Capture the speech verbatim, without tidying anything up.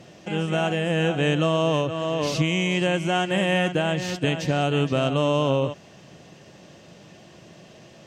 وره ولا شیر زن دشت کربلا